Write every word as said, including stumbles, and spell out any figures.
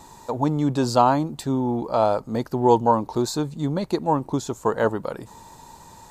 When you design to uh, make the world more inclusive, you make it more inclusive for everybody.